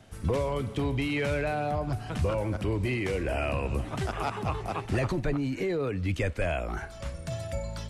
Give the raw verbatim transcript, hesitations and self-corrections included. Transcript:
Born to be alive, born to be alive. La compagnie Éole du Qatar.